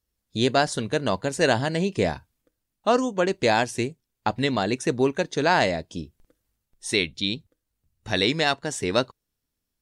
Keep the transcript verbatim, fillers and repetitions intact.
ये बात सुनकर नौकर से रहा नहीं गया और वो बड़े प्यार से अपने मालिक से बोलकर चला आया कि सेठ जी, भले ही मैं आपका सेवक,